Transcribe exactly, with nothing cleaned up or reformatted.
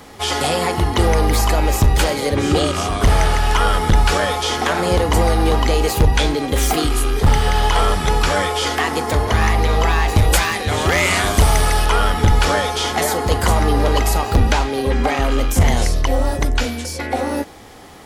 Hey, how you doing? You scum, it's a pleasure to meet. I'm the Grinch. I'm here to ruin your day, this will end in defeat. I'm the Grinch. I get to riding and riding and riding around. I'm the Grinch. That's what they call me when they talk about me around the town.